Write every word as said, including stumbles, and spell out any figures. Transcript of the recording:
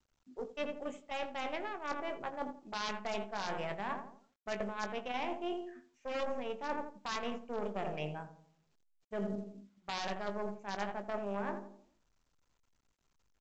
उसके कुछ टाइम पहले ना वहाँ पे मतलब बाढ़ टाइप का आ गया था, बट वहाँ पे क्या है कि सोर्स नहीं था पानी स्टोर करने का। जब बाढ़ का वो सारा खत्म हुआ